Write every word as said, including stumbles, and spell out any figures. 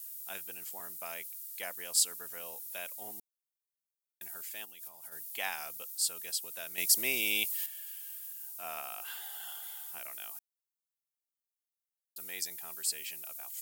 I've been informed by Gabrielle Soberville that only in her family call her Gab, so guess what that makes me? Uh, I don't know. It's an amazing conversation about